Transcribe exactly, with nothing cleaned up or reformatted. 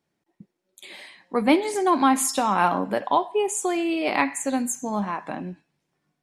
Revenges are not my style, but obviously accidents will happen.